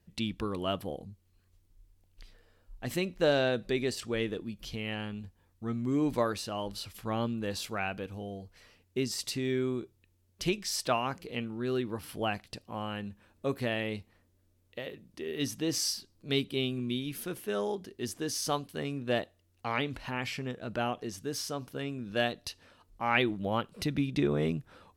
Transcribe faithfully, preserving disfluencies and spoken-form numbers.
deeper level. I think the biggest way that we can remove ourselves from this rabbit hole is to take stock and really reflect on, okay, is this making me fulfilled? Is this something that I'm passionate about? Is this something that I want to be doing?